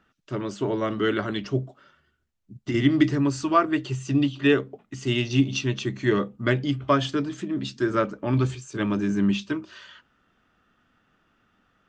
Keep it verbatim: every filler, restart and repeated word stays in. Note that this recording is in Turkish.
teması olan böyle hani çok derin bir teması var ve kesinlikle seyirciyi içine çekiyor. Ben ilk başladığı film işte zaten onu da sinemada izlemiştim.